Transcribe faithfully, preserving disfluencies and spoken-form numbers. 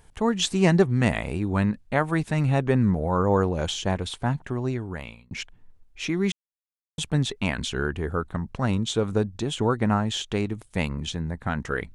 Towards the end of May, when everything had been more or less satisfactorily arranged, she received her husband's answer to her complaints of the disorganized state of things in the country.